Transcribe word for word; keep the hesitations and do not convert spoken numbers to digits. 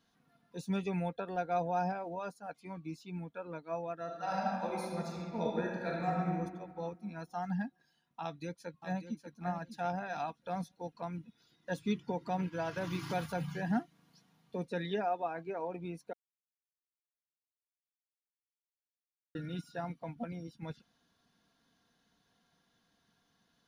इसमें जो मोटर लगा हुआ है वह साथियों डीसी मोटर लगा हुआ रहता है और इस मशीन को ऑपरेट करना भी दोस्तों बहुत ही आसान है। आप देख सकते हैं कि कितना अच्छा है। आप टर्न्स को कम, स्पीड को कम ज़्यादा भी कर सकते हैं। तो चलिए अब आगे और भी इसका निशाम कंपनी इस मशीन